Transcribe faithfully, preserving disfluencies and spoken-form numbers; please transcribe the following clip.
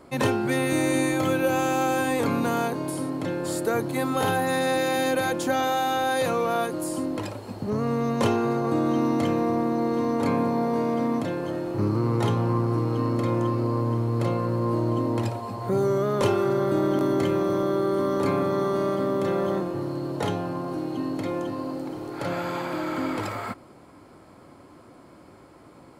To be what I am not, stuck in my head, I try a lot. Mm-hmm.